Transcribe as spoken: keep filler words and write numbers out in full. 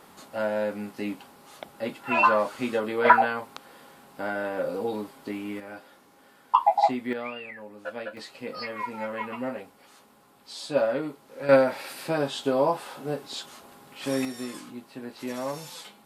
Um, the H Ps are P W M now. Uh, all of the uh, C B I and all of the Vegas kit and everything are in and running. So, uh, first off, let's show you the utility arms.